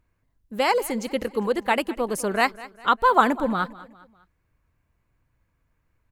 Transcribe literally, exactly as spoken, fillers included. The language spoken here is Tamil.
வேலை செஞ்சுக்கிட்டு இருக்கும்போது கடைக்கு போக சொல்ற, அப்பாவை அனுப்புமா.